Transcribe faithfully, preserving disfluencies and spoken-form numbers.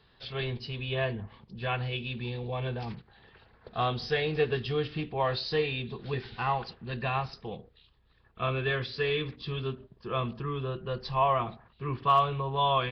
especially in T B N, John Hagee being one of them, um, saying that the Jewish people are saved without the gospel. Um, that they're saved to the, um, through the, the Torah, through following the law